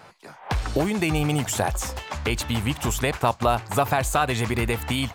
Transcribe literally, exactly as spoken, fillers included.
Oyun deneyimini yükselt. H P Victus Laptop'la zafer sadece bir hedef değil,